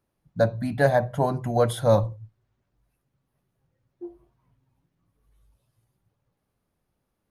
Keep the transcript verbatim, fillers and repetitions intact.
that Peter had thrown towards her.